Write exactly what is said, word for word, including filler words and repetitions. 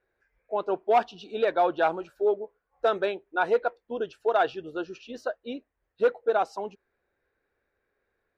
contra o porte de ilegal de arma de fogo, também na recaptura de foragidos da justiça e recuperação de